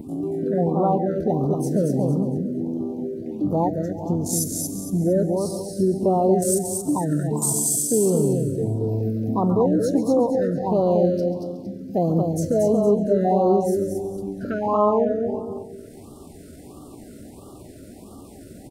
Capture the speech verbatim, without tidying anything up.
right plantain. That is what you guys can see. I'm going to go ahead and tell you guys how